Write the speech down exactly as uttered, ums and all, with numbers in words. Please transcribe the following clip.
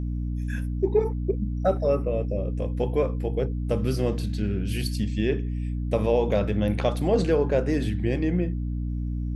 Pourquoi? Attends, attends, attends, attends. Pourquoi, pourquoi tu as besoin de te justifier d'avoir regardé Minecraft? Moi, je l'ai regardé et j'ai bien aimé.